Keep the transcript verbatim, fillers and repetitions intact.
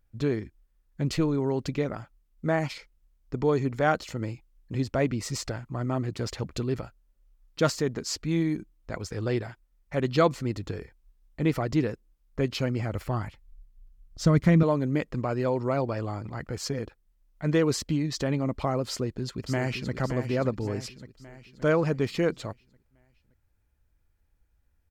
do, until we were all together. Mash, the boy who'd vouched for me and whose baby sister my mum had just helped deliver, just said that Spew, that was their leader, had a job for me to do, and if I did it, they'd show me how to fight. So I came along and met them by the old railway line, like they said, and there was Spew standing on a pile of sleepers with Mash and a couple of the other boys. They all had their shirts off.